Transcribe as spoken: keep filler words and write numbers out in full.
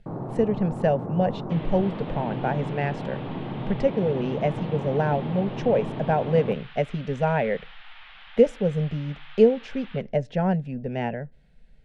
considered himself much imposed upon by his master, particularly as he was allowed no choice about living as he desired. This was indeed ill treatment as John viewed the matter.